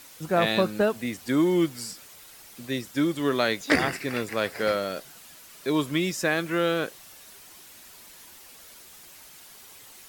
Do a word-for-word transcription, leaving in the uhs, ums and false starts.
Just got and fucked up. These dudes, these dudes were like asking us like, uh, it was me, Sandra.